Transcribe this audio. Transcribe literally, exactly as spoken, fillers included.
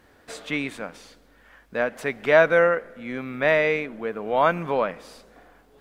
Jesus, that together you may with one voice